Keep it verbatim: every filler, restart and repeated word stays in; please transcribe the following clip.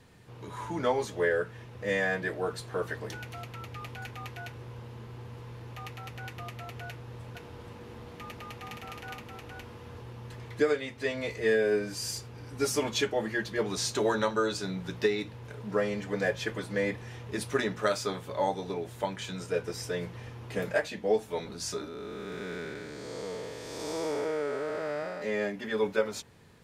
who knows where, and it works perfectly. The other neat thing is this little chip over here to be able to store numbers and the date range when that chip was made is pretty impressive. All the little functions that this thing can, actually both of them, is, uh, and give you a little demonstration.